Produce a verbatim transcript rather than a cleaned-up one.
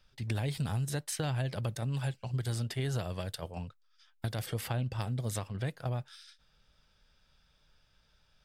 die gleichen Ansätze, halt aber dann halt noch mit der Syntheseerweiterung. Ja, dafür fallen ein paar andere Sachen weg, aber